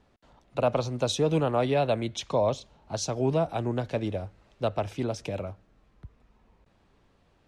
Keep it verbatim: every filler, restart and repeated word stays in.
Representació d'una noia de mig cos asseguda en una cadira, de perfil esquerre.